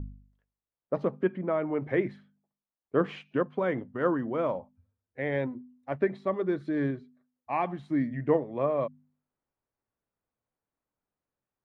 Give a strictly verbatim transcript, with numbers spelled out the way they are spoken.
That's a fifty-nine win pace. They're they're playing very well, and I think some of this is obviously you don't love